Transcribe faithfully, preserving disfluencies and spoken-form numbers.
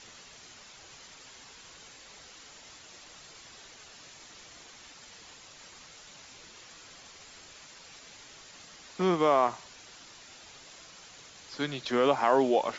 对吧？所以你觉得还是我